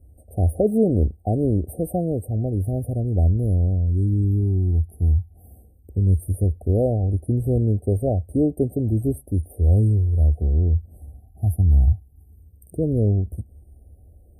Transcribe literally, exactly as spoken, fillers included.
자, 서지훈님. 아니, 세상에 정말 이상한 사람이 많네요. 유유유, 이렇게 보내주셨고요. 우리 김수현님께서 비 올 땐 좀 늦을 수도 있지, 어휴, 라고 하셨네요. 그럼요.